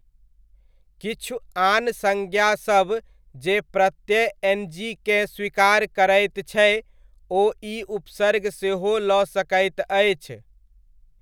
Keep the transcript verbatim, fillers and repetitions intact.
किछु आन संज्ञासब जे प्रत्यय एन.जी.केँ स्वीकार करैत छै, ओ ई उपसर्ग सेहो लऽ सकैत अछि।